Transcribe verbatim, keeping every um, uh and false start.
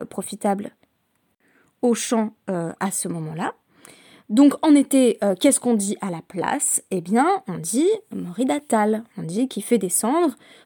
profitable Auchan euh, à ce moment-là. Donc en été, euh, qu'est-ce qu'on dit à la place ? Eh bien, on dit Maury d'Attal, on dit qu'il fait descendre